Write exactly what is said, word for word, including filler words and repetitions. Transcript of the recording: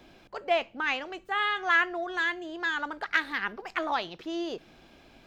ก็เด็กใหม่ต้องไปจ้างร้านนู้นร้านนี้มาแล้วมันก็อาหารก็ไม่อร่อยไงพี่